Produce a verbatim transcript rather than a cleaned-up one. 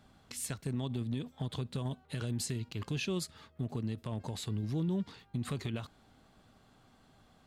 certainement devenu entre-temps R M C quelque chose. On ne connaît pas encore son nouveau nom. Une fois que l'arc